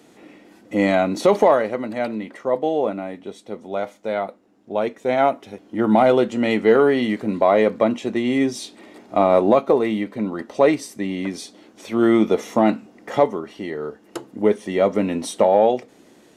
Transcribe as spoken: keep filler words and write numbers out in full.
And so far I haven't had any trouble, and I just have left that like that. Your mileage may vary. You can buy a bunch of these. Uh, luckily you can replace these through the front cover here with the oven installed.